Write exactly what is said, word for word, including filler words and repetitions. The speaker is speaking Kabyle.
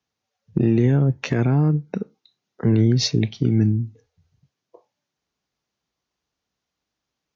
Liɣ kraḍ n yiselkimen.